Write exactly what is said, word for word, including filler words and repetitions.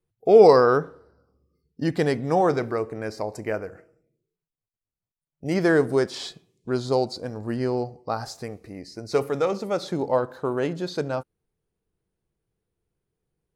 or you can ignore the brokenness altogether, neither of which results in real, lasting peace. And so for those of us who are courageous enough